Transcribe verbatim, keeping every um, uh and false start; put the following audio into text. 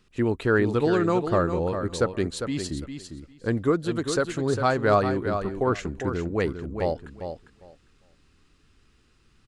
He will carry little or no cargo excepting specie, and goods of exceptionally high value in proportion to their weight and bulk.